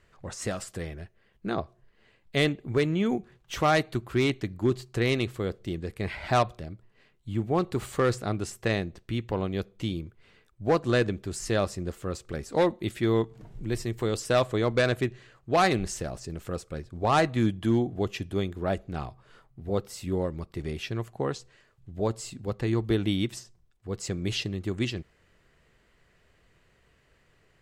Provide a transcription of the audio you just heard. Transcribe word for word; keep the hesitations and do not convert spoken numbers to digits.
or sales trainer. No. And when you try to create a good training for your team that can help them, you want to first understand people on your team, what led them to sales in the first place. Or if you're listening for yourself, for your benefit, why in sales in the first place? Why do you do what you're doing right now? What's your motivation, of course? What's what are your beliefs? What's your mission and your vision?